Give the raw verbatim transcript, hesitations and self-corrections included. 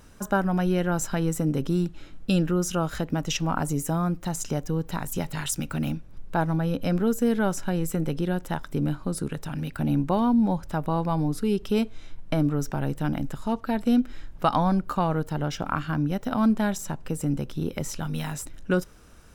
از برنامه رازهای زندگی این روز را خدمت شما عزیزان تسلیت و تعزیت عرض می‌کنیم. برنامه امروز رازهای زندگی را تقدیم حضورتان می‌کنیم با محتوا و موضوعی که امروز برایتان انتخاب کردیم و آن کار و تلاش و اهمیت آن در سبک زندگی اسلامی است. لطفاً